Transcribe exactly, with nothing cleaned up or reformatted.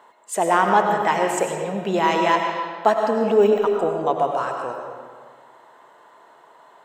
Salamat na dahil sa inyong biyaya, patuloy akong mababago.